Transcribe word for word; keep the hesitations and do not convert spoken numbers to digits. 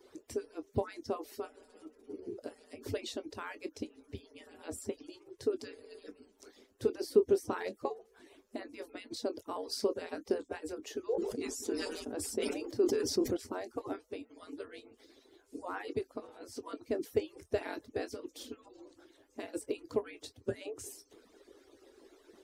a point of uh, inflation targeting being uh, sailing to the um, to the super cycle, and you've mentioned also that uh, Basel two is uh, sailing to the super cycle. I've been wondering why, because one can think that Basel two has encouraged banks